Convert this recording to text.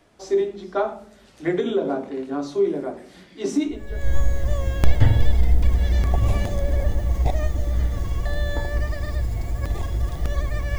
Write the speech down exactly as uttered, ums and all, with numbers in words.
syringe का needle लगाते हैं, जहाँ सुई लगाते हैं, इसी